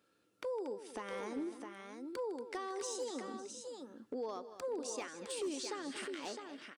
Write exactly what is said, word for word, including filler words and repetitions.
不烦，不高兴，我不想去上海。